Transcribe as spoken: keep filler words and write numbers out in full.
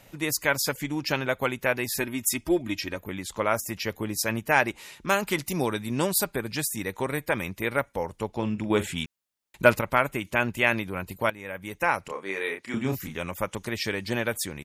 Di scarsa fiducia nella qualità dei servizi pubblici, da quelli scolastici a quelli sanitari, ma anche il timore di non saper gestire correttamente il rapporto con due figli. D'altra parte, i tanti anni durante i quali era vietato avere più di un figlio hanno fatto crescere generazioni